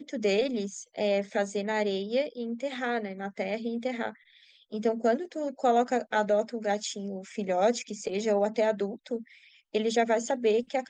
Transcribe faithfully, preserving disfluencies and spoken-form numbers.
muito deles é fazer na areia e enterrar, né? Na terra e enterrar. Então, quando tu coloca, adota um gatinho filhote, que seja, ou até adulto, ele já vai saber que a